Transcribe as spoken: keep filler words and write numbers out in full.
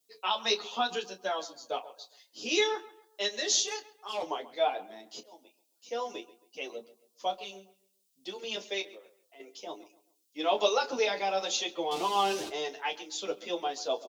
I'll make hundreds of thousands of dollars. Here, and this shit, oh my God, man, kill me. Kill me, Caleb. Fucking do me a favor and kill me. You know, but luckily I got other shit going on, and I can sort of peel myself